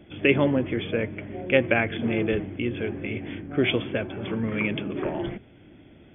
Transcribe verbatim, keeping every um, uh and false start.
Stay home if you're sick. Get vaccinated. These are the crucial steps as we're moving into the fall.